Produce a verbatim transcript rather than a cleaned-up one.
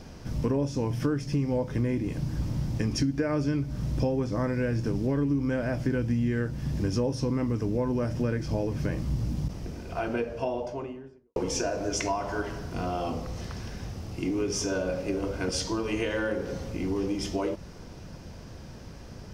but also a first-team All-Canadian. In two thousand, Paul was honored as the Waterloo Male Athlete of the Year and is also a member of the Waterloo Athletics Hall of Fame. I met Paul twenty years ago. We sat in this locker. Um, he was, uh, you know, had squirrely hair, and he wore these white